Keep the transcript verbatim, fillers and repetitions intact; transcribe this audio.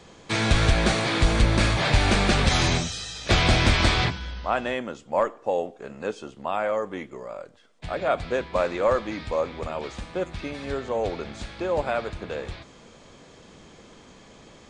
My name is Mark Polk, and this is my R V garage. I got bit by the R V bug when I was fifteen years old and still have it today.